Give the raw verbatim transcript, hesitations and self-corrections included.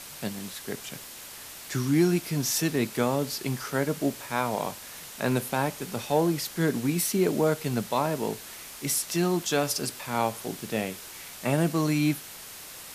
and in Scripture. To really consider God's incredible power and the fact that the Holy Spirit we see at work in the Bible is still just as powerful today. And I believe